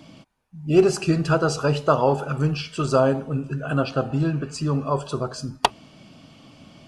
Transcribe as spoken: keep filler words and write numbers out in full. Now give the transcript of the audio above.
Jedes Kind hat das Recht darauf, erwünscht zu sein und in einer stabilen Beziehung aufzuwachsen.